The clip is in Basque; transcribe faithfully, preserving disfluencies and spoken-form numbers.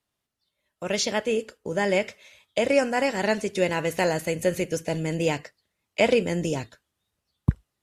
Horrexegatik, udalek herri ondare garrantzitsuena bezala zaintzen zituzten mendiak, herri mendiak.